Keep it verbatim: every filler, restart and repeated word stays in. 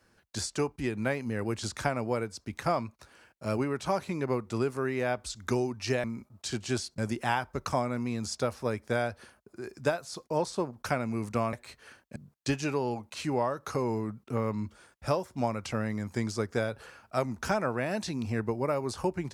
dystopian nightmare, which is kind of what it's become. Uh, we were talking about delivery apps, GoJet, to just uh, the app economy and stuff like that. That's also kind of moved on. Digital Q R code, um, health monitoring and things like that. I'm kind of ranting here, but what I was hoping